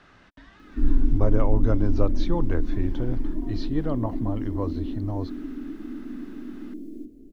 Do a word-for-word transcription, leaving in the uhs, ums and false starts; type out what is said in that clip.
Bei der Organisation der Fete ist jeder noch mal über sich hinaus